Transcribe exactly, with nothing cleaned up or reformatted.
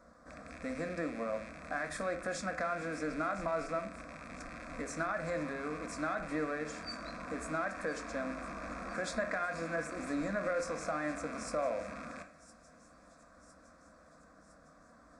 the Hindu world. Actually, Krishna consciousness is not Muslim, it's not Hindu, it's not Jewish, it's not Christian. Krishna consciousness is the universal science of the soul.